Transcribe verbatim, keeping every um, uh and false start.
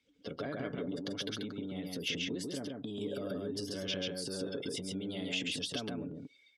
Другая проблема в том, что клип меняется очень быстро, и люди заражаются этими меняющимися штаммами.